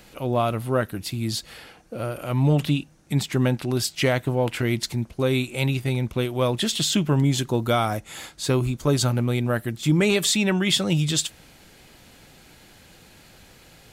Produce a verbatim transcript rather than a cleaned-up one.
a lot of records. He's uh, a multi-instrumentalist, jack of all trades, can play anything and play it well. Just a super musical guy. So he plays on a million records. You may have seen him recently. He just